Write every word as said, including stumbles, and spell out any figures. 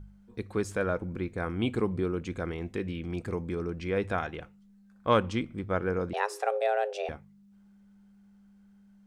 E questa è la rubrica Microbiologicamente di Microbiologia Italia. Oggi vi parlerò di astrobiologia.